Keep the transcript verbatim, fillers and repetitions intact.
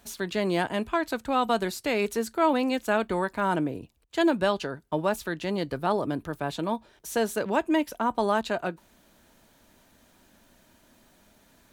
West Virginia and parts of twelve other states is growing its outdoor economy. Jenna Belcher, a West Virginia development professional, says that what makes Appalachia a